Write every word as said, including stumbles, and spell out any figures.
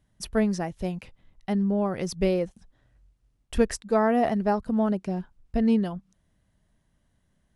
Springs, I think, and more is bathed. Twixt Garda and Valcamonica, Penino.